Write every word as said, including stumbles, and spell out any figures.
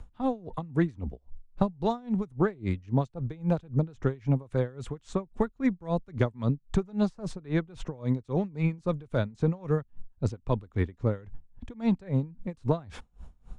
How unreasonable, how blind with rage must have been that administration of affairs which so quickly brought the government to the necessity of destroying its own means of defense in order, as it publicly declared, to maintain its life.